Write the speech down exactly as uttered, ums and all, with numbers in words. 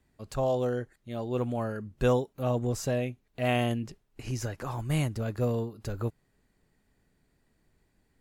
taller, you know, a little more built, uh, we'll say. And he's like, oh man, do I go, do I go